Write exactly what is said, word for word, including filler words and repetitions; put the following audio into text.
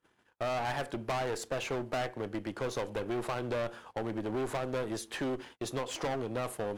Uh, I have to buy a special bag maybe because of the viewfinder, or maybe the viewfinder is too is not strong enough for